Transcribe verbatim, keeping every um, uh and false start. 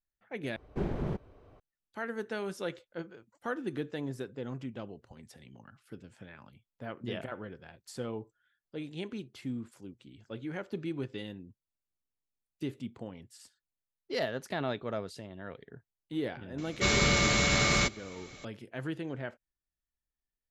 I get it. Part of it though is like uh, part of the good thing is that they don't do double points anymore for the finale. That they yeah. got rid of that. So like it can't be too fluky. Like you have to be within fifty points. Yeah, that's kind of like what I was saying earlier. Yeah, you know? And like everything go, like everything would have